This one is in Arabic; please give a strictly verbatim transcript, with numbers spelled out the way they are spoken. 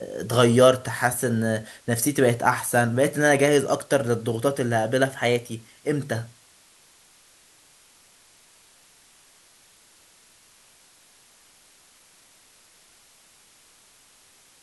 اتغيرت، حاسس ان نفسيتي بقت احسن، بقيت ان انا جاهز اكتر للضغوطات اللي هقابلها في حياتي. امتى؟